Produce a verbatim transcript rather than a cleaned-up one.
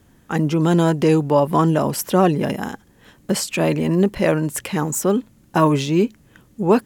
انجمن دیو باوان لأسترالیا Australian Parents Council او جی وک